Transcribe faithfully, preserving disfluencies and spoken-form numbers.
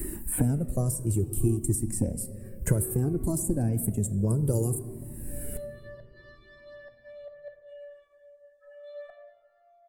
Founder Plus is your key to success. Try Founder Plus today for just one dollar.